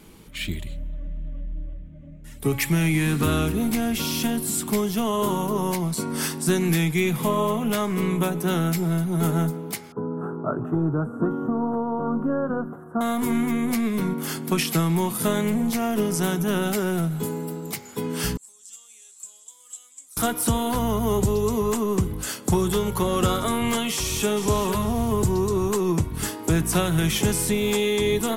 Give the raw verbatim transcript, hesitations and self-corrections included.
شیری. دکمه برگشت کجاست؟ زندگی حالم بده، هرکی دستشو گرفتم پشتم و خنجر زده. خطا بود کدوم کارم اشتباه بود، به تهش رسیدم